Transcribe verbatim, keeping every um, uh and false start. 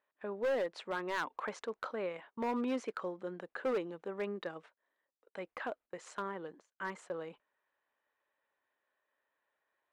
Her words rang out crystal clear, more musical than the cooing of the ringdove, but they cut the silence icily.